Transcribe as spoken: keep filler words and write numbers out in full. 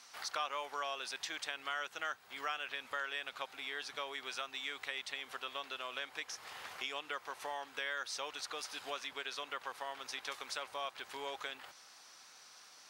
Scott Overall is a two ten marathoner. He ran it in Berlin a couple of years ago. He was on the U K team for the London Olympics. He underperformed there. So disgusted was he with his underperformance, he took himself off to Fukuoka.